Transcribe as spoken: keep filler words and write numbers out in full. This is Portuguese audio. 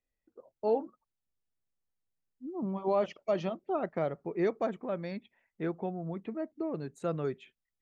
Ou não, eu acho que para jantar, cara. Pô, eu, particularmente, eu como muito McDonald's à noite.